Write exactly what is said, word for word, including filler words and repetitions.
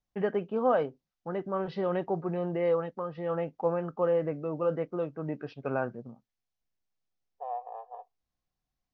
এটাতে কি হয়, অনেক মানুষের অনেক ওপিনিয়ন দেয়, অনেক মানুষের অনেক কমেন্ট করে, দেখবে ওগুলো দেখলেও একটু ডিপ্রেশন চলে আসবে তোমার। হ্যাঁ, হ্যাঁ, হ্যাঁ।